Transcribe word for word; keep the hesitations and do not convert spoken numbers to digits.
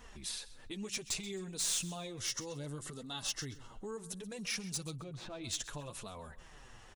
in which a tear and a smile strove ever for the mastery, were of the dimensions of a good-sized cauliflower.